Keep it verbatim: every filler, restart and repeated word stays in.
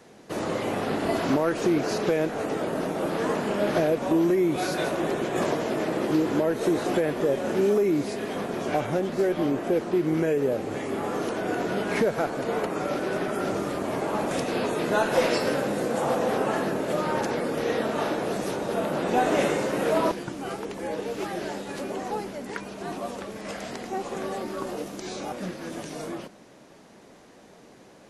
Marcy spent at least, Marcy spent at least one hundred fifty million. God.